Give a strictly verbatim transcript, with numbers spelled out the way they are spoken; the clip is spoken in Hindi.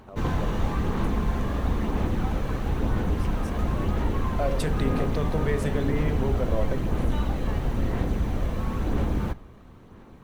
अच्छा ठीक है, तो तुम बेसिकली वो कर रहा था।